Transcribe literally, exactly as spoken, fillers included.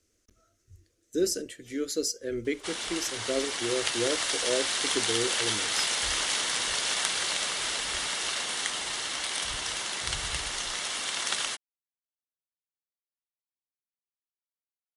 This introduces ambiguities and doesn't work well for all pickable elements.